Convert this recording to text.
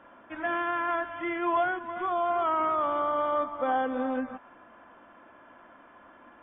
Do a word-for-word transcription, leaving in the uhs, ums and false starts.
وصاف